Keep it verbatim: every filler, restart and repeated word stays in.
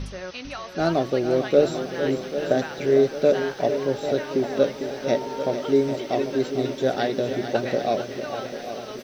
None of the workers repatriated or prosecuted had complaints of this nature either, he pointed out.